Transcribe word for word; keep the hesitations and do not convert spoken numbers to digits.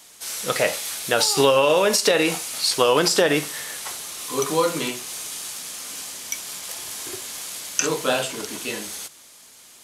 Okay, now slow and steady, slow and steady. Go toward me. Go faster if you can.